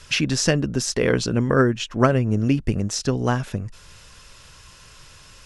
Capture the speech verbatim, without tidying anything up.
She descended the stairs and emerged, running and leaping and still laughing.